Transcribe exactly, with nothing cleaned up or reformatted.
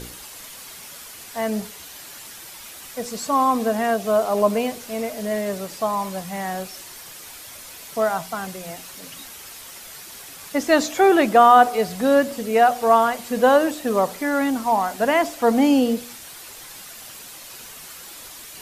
And it's a psalm that has a, a lament in it, and then it is a psalm that has where I find the answers. It says, truly God is good to the upright, to those who are pure in heart. But as for me,